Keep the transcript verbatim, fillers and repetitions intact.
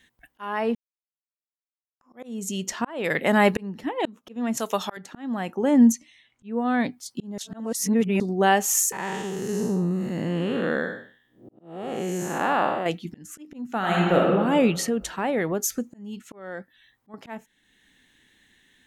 I crazy tired, and I've been kind of giving myself a hard time, like, Linz, you aren't, you know, less like you've been sleeping fine, but why are you so tired? What's with the need for more caffeine?